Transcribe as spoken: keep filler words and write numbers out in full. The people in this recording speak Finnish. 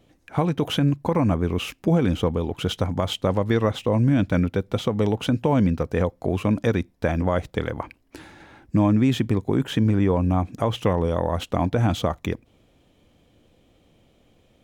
Hallituksen koronaviruspuhelinsovelluksesta vastaava virasto on myöntänyt, että sovelluksen toimintatehokkuus on erittäin vaihteleva. Noin viisi pilkku yksi miljoonaa australialaista on tähän saakka